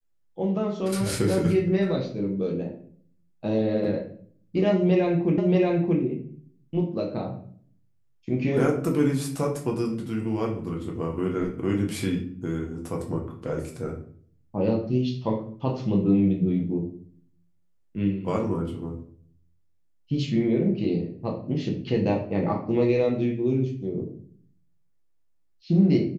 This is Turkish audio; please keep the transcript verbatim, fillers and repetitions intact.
Ondan sonra biraz gezmeye başlarım böyle. Ee, biraz melankoli, melankoli mutlaka. Çünkü Hayatta böyle hiç tatmadığın bir duygu var mıdır acaba? Böyle öyle bir şey e, tatmak belki de. hayatta hiç tat, tatmadığım bir duygu. Var mı Hmm, acaba? hiç bilmiyorum ki. Tatmışım. Keder. Yani aklıma gelen duyguları düşünüyorum. Şimdi